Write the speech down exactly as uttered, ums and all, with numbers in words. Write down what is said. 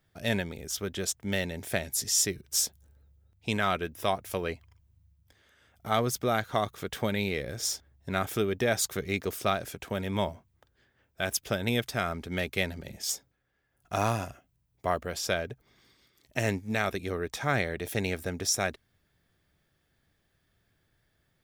enemies with just men in fancy suits. He nodded thoughtfully. I was Black Hawk for twenty years, and I flew a desk for Eagle Flight for twenty more. That's plenty of time to make enemies. Ah, Barbara said. And now that you're retired, if any of them decide...